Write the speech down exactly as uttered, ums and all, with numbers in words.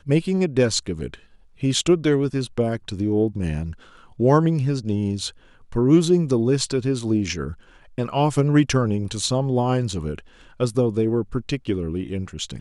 Making a desk of it, he stood there with his back to the old man, warming his knees, perusing the list at his leisure, and often returning to some lines of it as though they were particularly interesting.